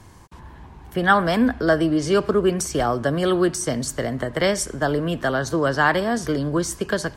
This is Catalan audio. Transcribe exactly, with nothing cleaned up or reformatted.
Finalment, la Divisió Provincial de mil vuit-cents trenta-tres delimita les dues àrees lingüístiques actuals.